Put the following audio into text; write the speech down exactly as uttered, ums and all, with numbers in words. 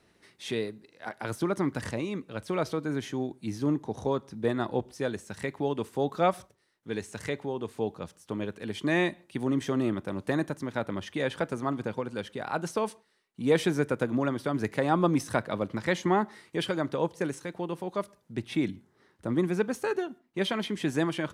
שהרסו לעצמם את החיים, רצו לעשות איזשהו איזון כוחות בין האופציה לשחק World of Warcraft ולשחק World of Warcraft. זאת אומרת, אלה שני כיוונים שונים, אתה נותן את עצמך, אתה משקיע, יש לך את הזמן ואת היכולת להשקיע עד הסוף, יש איזה את התגמול המסוים, זה קיים במשחק, אבל תנחש מה, יש לך גם את האופציה לשחק World of Warcraft בצ'יל. אתה מבין? וזה בסדר. יש אנשים שזה מה